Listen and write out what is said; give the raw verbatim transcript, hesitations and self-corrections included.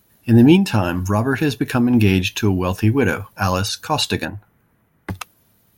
In the meantime, Robert has become engaged to a wealthy widow, Alice Costigan.